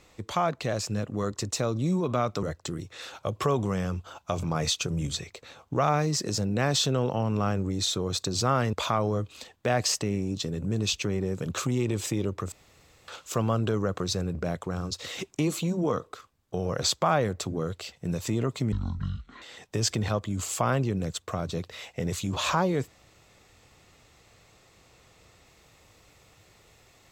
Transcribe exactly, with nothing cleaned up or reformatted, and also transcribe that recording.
podcast network to tell you about The Rectory, a program of Maestro Music. Rise is a national online resource designed to empower backstage and administrative and creative theater professionals from underrepresented backgrounds. If you work or aspire to work in the theater community, this can help you find your next project. And if you hire